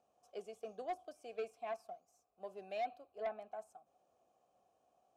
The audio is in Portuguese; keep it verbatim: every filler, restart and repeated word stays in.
Existem duas possíveis reações: movimento e lamentação.